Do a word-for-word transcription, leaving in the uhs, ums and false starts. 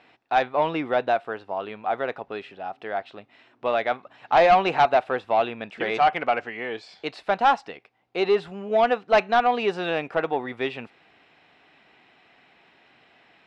I've only read that first volume. I've read a couple issues after, actually. But, like, I'm, I only have that first volume in trade. You've been talking about it for years. It's fantastic. It is one of, like, not only is it an incredible revision